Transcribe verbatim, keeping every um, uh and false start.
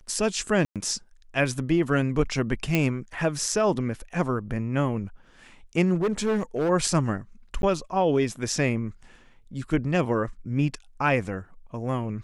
Such friends as the beaver and butcher became have seldom if ever been known. In winter or summer, 'twas always the same. You could never meet either alone.